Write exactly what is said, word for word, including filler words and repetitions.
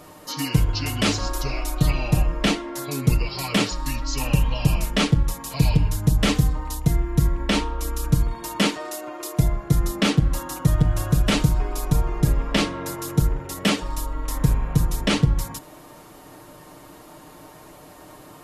T N Genesis dot com, home of the hottest beats online. Holla.